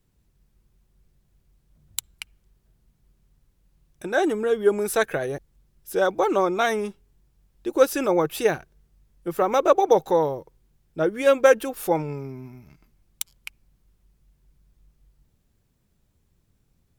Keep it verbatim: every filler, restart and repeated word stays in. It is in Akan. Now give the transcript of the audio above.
ɛna anwummerɛ wiem nsakraeɛ sɛ ɛbɔ nɔnan de kɔsi nɔwɔtwe a mframa bɛbɔ bɔkɔɔ na wiem bɛdwo fam.